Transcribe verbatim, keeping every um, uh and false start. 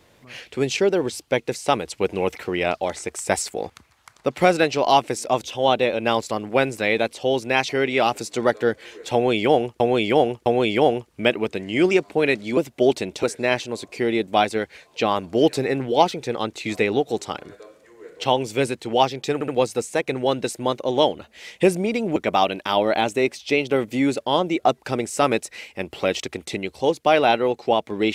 to ensure their respective summits with North Korea are successful. The presidential office of Cheongwade announced on Wednesday that Seoul's National Security Office Director Chung Eui-yong, Chung Eui-yong, Chung Eui-yong met with the newly appointed U S Bolton to U S National Security Advisor John Bolton in Washington on Tuesday local time. Chung's visit to Washington was the second one this month alone. His meeting took about an hour as they exchanged their views on the upcoming summit and pledged to continue close bilateral cooperation.